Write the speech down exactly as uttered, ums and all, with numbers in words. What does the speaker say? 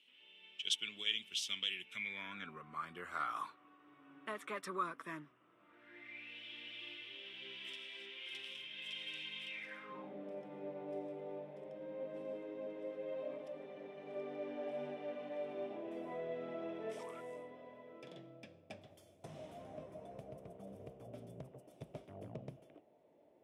Just been waiting for somebody to come along and remind her how. Let's get to work, then.